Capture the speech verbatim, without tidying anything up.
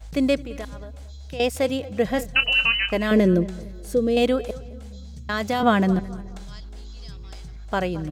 ത്തിന്റെ പിതാവ് കേസരി ബൃഹസ്പതിനാണെന്നും സുമേരു രാജാവാണെന്നും പറയുന്നു.